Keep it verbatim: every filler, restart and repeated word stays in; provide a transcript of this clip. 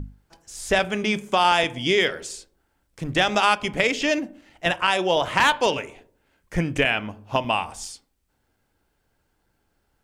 seventy-five years. Condemn the occupation, and I will happily condemn Hamas.